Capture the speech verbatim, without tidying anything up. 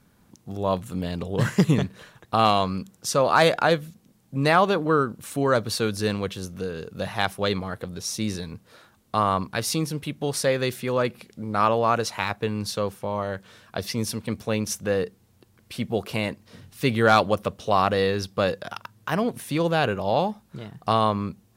love The Mandalorian. um, so I, I've now that we're four episodes in, which is the the halfway mark of the season, um, I've seen some people say they feel like not a lot has happened so far. I've seen some complaints that people can't figure out what the plot is, but I don't feel that at all. Yeah. Um,